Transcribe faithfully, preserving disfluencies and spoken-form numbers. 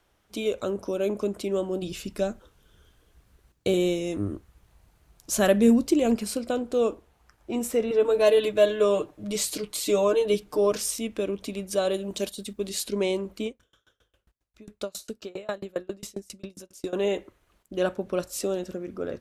ancora in continua modifica e mm, sarebbe utile anche soltanto inserire magari a livello di istruzione dei corsi per utilizzare un certo tipo di strumenti, piuttosto che a livello di sensibilizzazione della popolazione, tra virgolette.